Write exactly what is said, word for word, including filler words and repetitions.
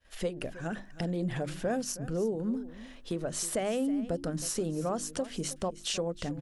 figure, and in her first bloom he was saying, but on seeing Rostov he stopped short and